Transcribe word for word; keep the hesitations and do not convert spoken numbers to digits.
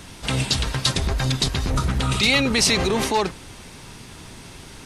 T N P S C Group four